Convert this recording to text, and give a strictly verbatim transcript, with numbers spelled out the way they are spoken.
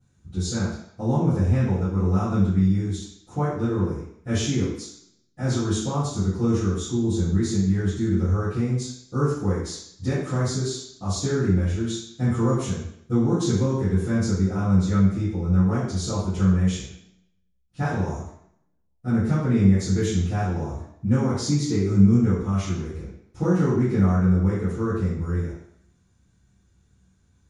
descent, along with a handle that would allow them to be used, quite literally, as shields. As a response to the closure of schools in recent years due to the hurricanes, earthquakes, debt crisis, austerity measures, and corruption, the works evoke a defense of the island's young people and their right to self-determination. Catalog. An accompanying exhibition catalog, No Existe un Mundo Puerto Rican, Puerto Rican art in the wake of Hurricane Maria.